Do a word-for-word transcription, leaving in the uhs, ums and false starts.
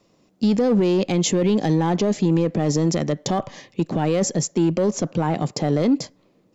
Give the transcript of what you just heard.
Either way, ensuring a larger female presence at the top requires a stable supply of talent.